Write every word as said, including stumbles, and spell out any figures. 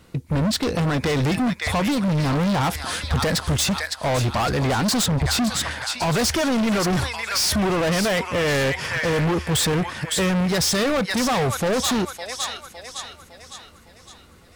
et menneske, Henrik Dahl, hvilken påvirkning har du egentlig haft på dansk politik og Liberal Alliance som parti? Og hvad sker der egentlig, når du smutter dig henad øh, øh, mod Bruxelles? Øh, jeg sagde jo, at det var jo fortid.